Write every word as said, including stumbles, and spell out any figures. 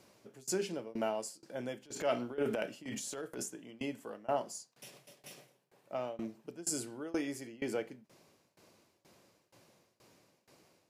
the precision of a mouse, and they've just gotten rid of that huge surface that you need for a mouse. Um, but this is really easy to use. I could